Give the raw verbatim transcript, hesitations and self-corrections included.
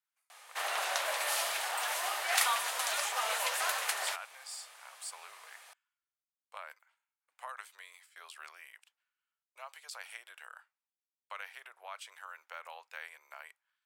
Sadness, absolutely. But a part of me feels relieved. Not because I hated her, but I hated watching her in bed all day and night,